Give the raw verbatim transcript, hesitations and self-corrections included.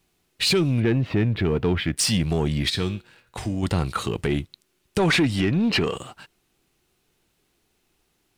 圣人贤者都是寂寞一生，枯淡可悲，倒是隐者